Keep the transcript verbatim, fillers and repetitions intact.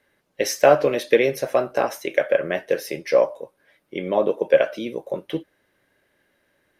È stata un'esperienza fantastica per mettersi in gioco in modo cooperativo con tutti